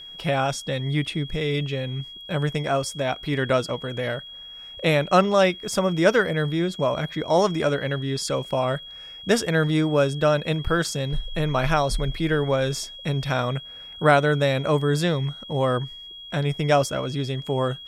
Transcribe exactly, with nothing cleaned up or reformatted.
cast and YouTube page and everything else that Peter does over there. And unlike some of the other interviews, well, actually all of the other interviews so far, this interview was done in person in my house when Peter was in town rather than over Zoom or anything else I was using for